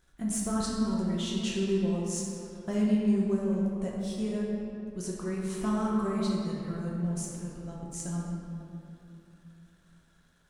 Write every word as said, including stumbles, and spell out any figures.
And Spartan mother as she truly was, I only knew well that here was a grief far greater than her own loss of her beloved son.